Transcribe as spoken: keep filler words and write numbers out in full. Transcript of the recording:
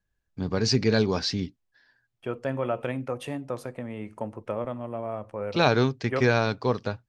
Me parece que era algo así. Yo tengo la treinta ochenta, o sea que mi computadora no la va a poder. Claro, te Yo, queda corta.